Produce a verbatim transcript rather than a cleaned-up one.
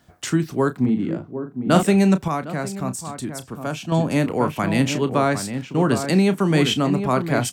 Truth Work Media. Nothing in the podcast constitutes professional and or financial advice, nor does any information on the podcast